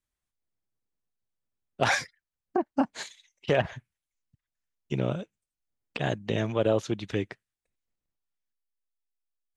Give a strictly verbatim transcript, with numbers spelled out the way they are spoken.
Yeah, you know what? God damn, what else would you pick?